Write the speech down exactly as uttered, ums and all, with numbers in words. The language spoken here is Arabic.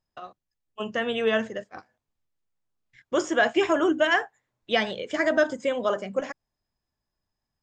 اه، منتمي ليه ويعرف يدافع. بص بقى، في حلول بقى، يعني في حاجات بقى بتتفهم غلط، يعني كل